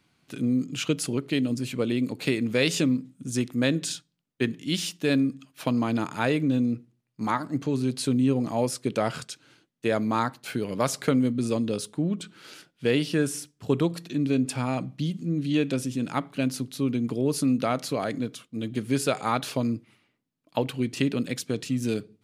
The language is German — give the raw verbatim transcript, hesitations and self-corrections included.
einen Schritt zurückgehen und sich überlegen, okay, in welchem Segment bin ich denn von meiner eigenen Markenpositionierung ausgedacht der Marktführer? Was können wir besonders gut? Welches Produktinventar bieten wir, das sich in Abgrenzung zu den Großen dazu eignet, eine gewisse Art von Autorität und Expertise